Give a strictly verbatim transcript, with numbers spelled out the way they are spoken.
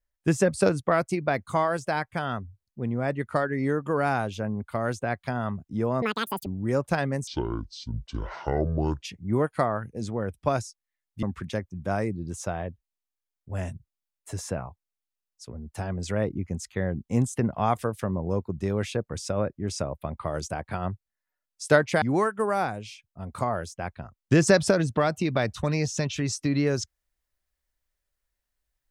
This episode is brought to you by Cars dot com. When you add your car to your garage on Cars dot com, you'll have access to real-time insights into how much your car is worth, plus your projected value to decide when to sell. So when the time is right, you can secure an instant offer from a local dealership or sell it yourself on Cars dot com. Start tracking your garage on Cars dot com. This episode is brought to you by twentieth Century Studios.